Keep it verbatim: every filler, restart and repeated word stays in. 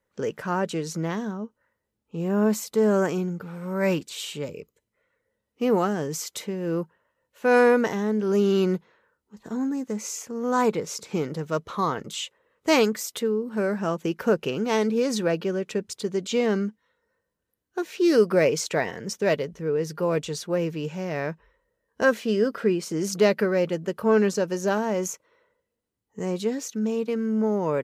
Play codgers now. You're still in great shape." He was, too, firm and lean, with only the slightest hint of a paunch, thanks to her healthy cooking and his regular trips to the gym. A few gray strands threaded through his gorgeous wavy hair. A few creases decorated the corners of his eyes. They just made him more